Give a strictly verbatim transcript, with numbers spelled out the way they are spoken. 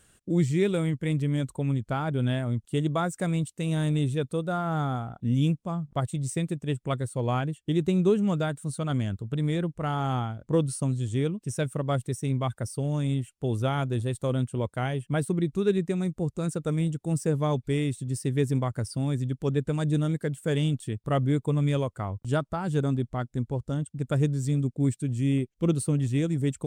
O Gelo é um empreendimento comunitário, né, que ele basicamente tem a energia toda limpa, a partir de cento e três placas solares. Ele tem dois modais de funcionamento. O primeiro para produção de gelo, que serve para abastecer embarcações, pousadas, restaurantes locais, mas sobretudo ele tem uma importância também de conservar o peixe, de servir as embarcações e de poder ter uma dinâmica diferente para a bioeconomia local. Já está gerando impacto importante, porque está reduzindo o custo de produção de gelo, em vez de